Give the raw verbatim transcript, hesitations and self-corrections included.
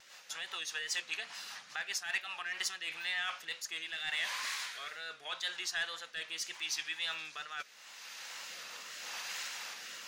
तो इस वजह से, ठीक है। बाकी सारे कंपोनेंट इसमें देख लें आप, फिलिप्स के ही लगा रहे हैं और बहुत जल्दी शायद हो सकता है कि इसकी पीसीबी भी हम बनवा